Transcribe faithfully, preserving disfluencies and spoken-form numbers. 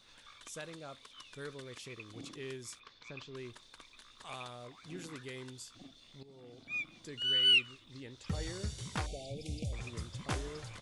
setting up variable rate shading, which is essentially uh, usually games will degrade the entire quality of the entire